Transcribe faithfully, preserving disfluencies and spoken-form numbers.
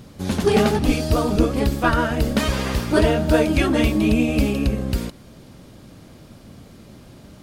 We are the people who can find whatever you may need.